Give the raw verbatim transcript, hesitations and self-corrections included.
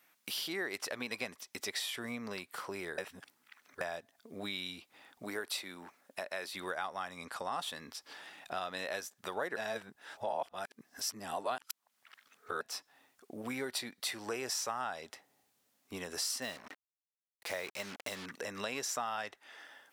here it's, I mean, again, it's, it's extremely clear that we we are to, as you were outlining in Colossians, um, and as the writer Paul now, we are to, to lay aside, you know, the sin, okay, and and and lay aside